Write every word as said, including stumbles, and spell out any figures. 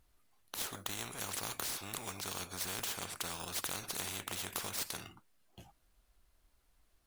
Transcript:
Zudem erwachsen unserer Gesellschaft daraus ganz erhebliche Kosten.